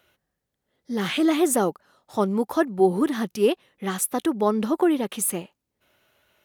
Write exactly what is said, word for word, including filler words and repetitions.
লাহে লাহে যাওক। সন্মুখত বহুত হাতীয়ে ৰাস্তাটো বন্ধ কৰি ৰাখিছে।